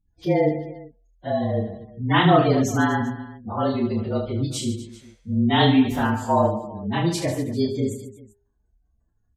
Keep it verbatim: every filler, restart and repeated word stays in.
که نه ناگرزمند نه حالا یه انقلاب که هیچی، نه لویی فن خال، نه هیچ کس دیگه که